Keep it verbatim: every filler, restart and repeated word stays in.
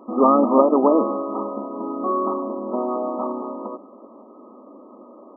Drive right away.